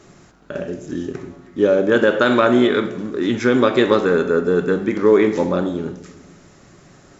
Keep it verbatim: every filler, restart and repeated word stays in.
I see ya because that time money insurance market was the the the big roll in for money